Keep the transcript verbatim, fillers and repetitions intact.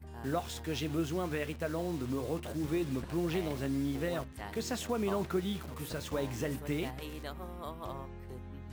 Lorsque j'ai besoin véritablement de me retrouver, de me plonger dans un univers, que ça soit mélancolique ou que ça soit exalté,